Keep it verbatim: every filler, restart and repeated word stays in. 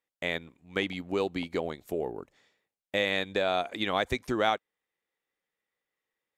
and maybe will be going forward. And, uh, you know, I think throughout